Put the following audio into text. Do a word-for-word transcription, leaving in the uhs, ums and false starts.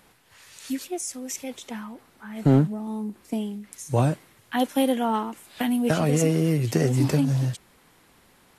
You get so sketched out by the hmm? wrong things. What? I played it off. But anyway, oh, yeah, yeah, yeah, you did. You did.